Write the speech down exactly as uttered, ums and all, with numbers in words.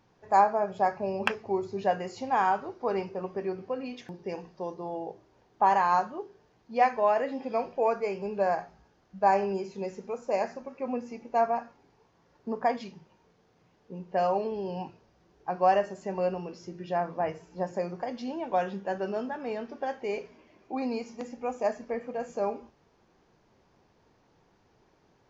estava já com o recurso já destinado, porém pelo período político, o tempo todo parado, e agora a gente não pôde ainda dar início nesse processo porque o município estava no cadinho. Então, agora essa semana o município já, vai, já saiu do cadinho, agora a gente está dando andamento para ter o início desse processo de perfuração